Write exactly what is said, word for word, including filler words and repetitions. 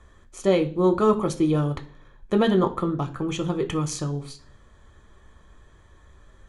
Stay, we'll go across the yard. The men are not come back, and we shall have it to ourselves.